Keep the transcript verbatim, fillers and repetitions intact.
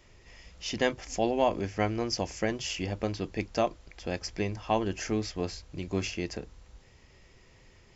she then followed up with remnants of French she happened to picked up to explain how the truce was negotiated